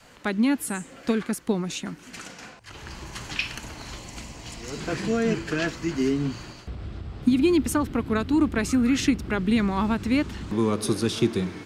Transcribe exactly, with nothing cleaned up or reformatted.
Подняться только с помощью. Вот такое каждый день. Евгений писал в прокуратуру, просил решить проблему, а в ответ... Был от соцзащиты